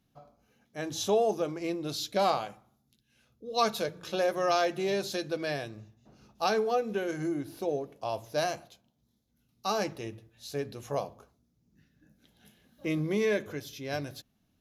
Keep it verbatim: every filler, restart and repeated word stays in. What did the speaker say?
and saw them in the sky. "What a clever idea," said the man. "I wonder who thought of that." "I did," said the frog. In Mere Christianity,